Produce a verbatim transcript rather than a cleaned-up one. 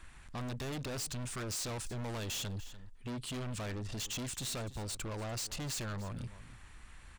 On the day destined for his self-immolation, Rikyū invited his chief disciples to a last tea ceremony.